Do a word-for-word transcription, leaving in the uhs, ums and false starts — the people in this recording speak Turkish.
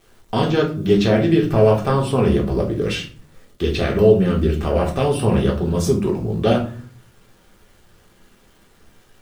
Ancak geçerli bir tavaftan sonra yapılabilir. Geçerli olmayan bir tavaftan sonra yapılması durumunda